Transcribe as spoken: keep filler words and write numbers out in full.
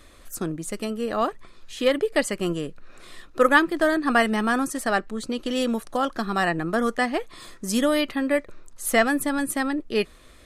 सुन भी सकेंगे और शेयर भी कर सकेंगे। प्रोग्राम के दौरान हमारे मेहमानों से सवाल पूछने के लिए मुफ्त कॉल का हमारा नंबर होता है zero eight hundred seven seven seven eight